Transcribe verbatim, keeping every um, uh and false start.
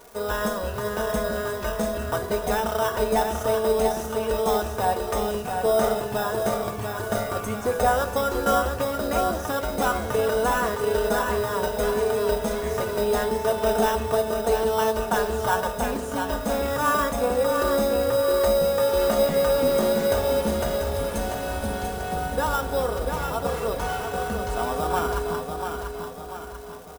Andika rakyat sing wis lila dadi korban dicegal kono kene sebab belani rakyat sing yang seberang penting lan tansah disingkirake dalam pur sama-sama.